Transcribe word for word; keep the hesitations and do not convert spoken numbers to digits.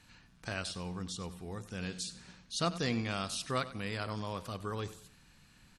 Passover and so forth. And it's something uh, struck me. I don't know if I've really